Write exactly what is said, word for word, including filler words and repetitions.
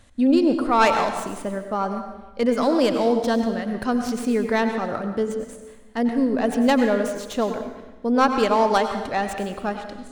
"You needn't cry, Elsie," said her father. "It is only an old gentleman who comes to see your grandfather on business, and who, as he never notices children, will not be at all likely to ask any questions.